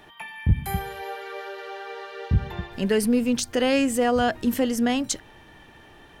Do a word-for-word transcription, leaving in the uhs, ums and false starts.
Em dois mil e vinte e três, ela, infelizmente,